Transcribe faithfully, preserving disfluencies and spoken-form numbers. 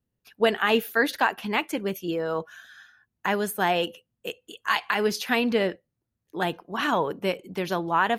when I first got connected with you, I was like, I, I was trying to like, wow, the, there's a lot of